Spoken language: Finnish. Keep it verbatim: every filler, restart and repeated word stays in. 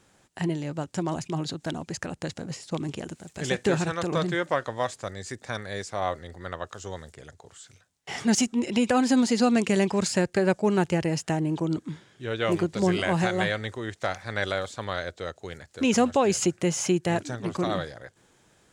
hänellä ei ole välttämättä samanlaista mahdollisuutta enää opiskella täyspäiväisesti suomen kieltä tai päästä työharjoitteluihin. Eli jos hän ottaa työpaikan vastaan, niin sitten hän ei saa niin kuin mennä vaikka suomen kielen kurssille? No sitten niitä on semmoisia suomen kielen kursseja, joita kunnat järjestää niin kuin Joo, joo, niin kuin mutta mun silleen, ohella. Hän ei ole niin kuin yhtä, hänellä ei ole samoja etuja kuin että... Niin se on pois työ. Sitten siitä... Mutta sehän niin kuin, aivan järjettä.